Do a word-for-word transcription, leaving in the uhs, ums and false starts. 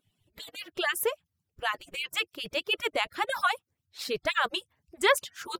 বিজ্ঞানের ক্লাসে প্রাণীদের যে কেটে কেটে দেখানো হয় সেটা আমি জাস্ট সত্যি